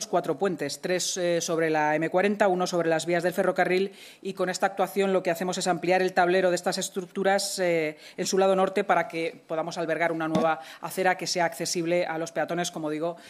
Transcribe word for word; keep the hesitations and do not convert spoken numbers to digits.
cuatro puentes, tres eh, sobre la eme cuarenta, uno sobre las vías del ferrocarril, y con esta actuación lo que hacemos es ampliar el tablero de estas estructuras eh, en su lado norte para que podamos albergar una nueva acera que sea accesible a los peatones, como digo,